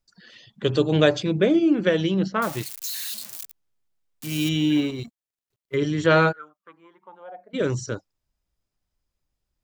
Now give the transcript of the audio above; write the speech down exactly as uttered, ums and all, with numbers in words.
Que eu tô com um gatinho bem velhinho, sabe? E ele já. Eu peguei ele quando eu era criança.